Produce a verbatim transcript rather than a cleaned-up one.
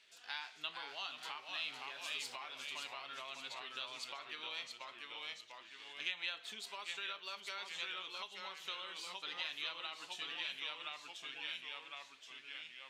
At number At one, number top one, name top gets name, the spot in the twenty-five hundred dollars mystery dozen spot giveaway. Spot giveaway. Spot giveaway. Again, we have two spots again, straight up left, guys. We have a couple more fillers, but again, you have an opportunity. Again, you have an opportunity. You have an opportunity.